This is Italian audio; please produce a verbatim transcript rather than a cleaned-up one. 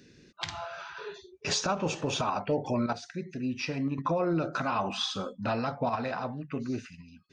È stato sposato con la scrittrice Nicole Krauss, dalla quale ha avuto due figli.